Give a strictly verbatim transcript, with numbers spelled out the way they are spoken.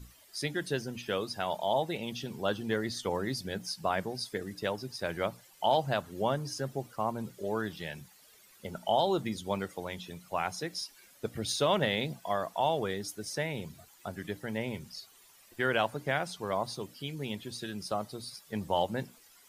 Syncretism shows how all the ancient legendary stories, myths, Bibles, fairy tales, et cetera, all have one simple common origin. In all of these wonderful ancient classics, the personae are always the same, under different names. Here at AlphaCast, we're also keenly interested in Santos' involvement